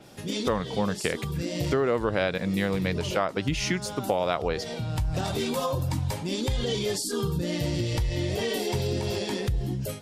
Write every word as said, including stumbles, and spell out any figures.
throwing a corner kick, threw it overhead and nearly made the shot. But he shoots the ball that way.